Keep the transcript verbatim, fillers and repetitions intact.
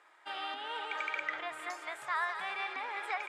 प्रसन्न सागर नजर